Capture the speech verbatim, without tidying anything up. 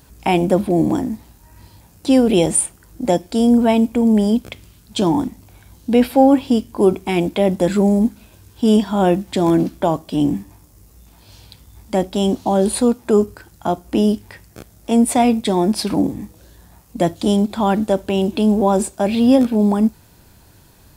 and the woman. Curious, the king went to meet John. Before he could enter the room, he heard John talking. The king also took a peek inside John's room. The king thought the painting was a real woman